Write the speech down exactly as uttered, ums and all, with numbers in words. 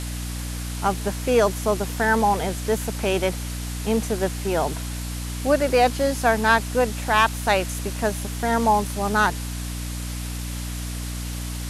of the field so the pheromone is dissipated into the field. Wooded edges are not good trap sites because the pheromones will not